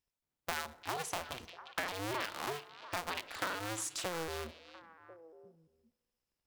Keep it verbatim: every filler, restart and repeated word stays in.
Well, basically, I know, but when it comes to